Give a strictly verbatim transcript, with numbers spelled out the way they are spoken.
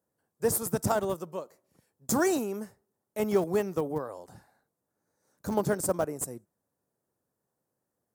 This was the title of the book. Dream and you'll win the world. Come on, turn to somebody and say,